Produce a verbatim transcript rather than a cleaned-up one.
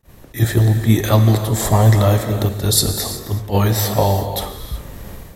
If he'll be able to find life in the desert, the boy thought.